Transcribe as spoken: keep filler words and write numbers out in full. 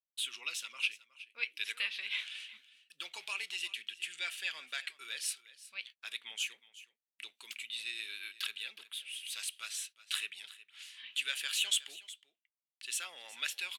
Ce jour-là, ça a marché. Oui, T'es tout à fait. Donc, on parlait des études. Tu vas faire un bac E S oui. avec mention. Donc, comme tu disais euh, très bien, donc ça se passe très bien. Tu vas faire Sciences Po, c'est ça, en master